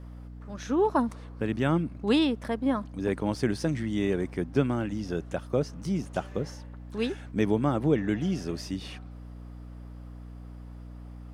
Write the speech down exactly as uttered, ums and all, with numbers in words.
Bonjour. Vous allez bien? Oui, très bien. Vous avez commencé le cinq juillet avec deux mains lisent Tarkos, disent Tarkos. Oui. Mais vos mains à vous, elles le lisent aussi.